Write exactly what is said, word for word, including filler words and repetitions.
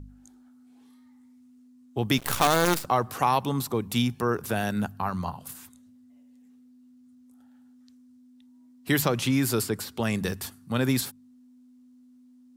Well, because our problems go deeper than our mouth. Here's how Jesus explained it. One of these